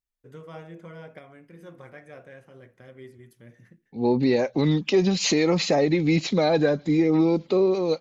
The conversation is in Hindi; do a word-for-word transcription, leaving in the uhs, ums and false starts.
तो पाजी थोड़ा कमेंट्री से भटक जाता है ऐसा लगता है बीच बीच में। वो भी है, उनके जो शेर व शायरी बीच में आ जाती है वो तो